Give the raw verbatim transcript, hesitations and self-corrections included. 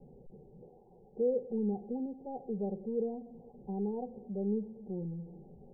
Té una única obertura en arc de mig punt.